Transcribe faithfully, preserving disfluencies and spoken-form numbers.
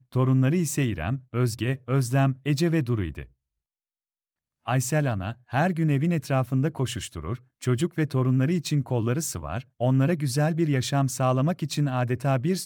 Torunları ise İrem, Özge, Özlem, Ece ve Duru idi. Aysel ana, her gün evin etrafında koşuşturur, çocuk ve torunları için kolları sıvar, onlara güzel bir yaşam sağlamak için adeta bir